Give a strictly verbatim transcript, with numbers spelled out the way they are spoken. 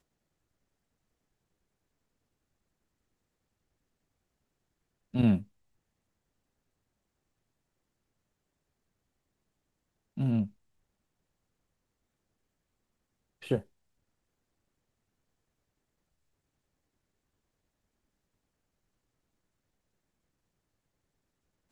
嗯嗯，是，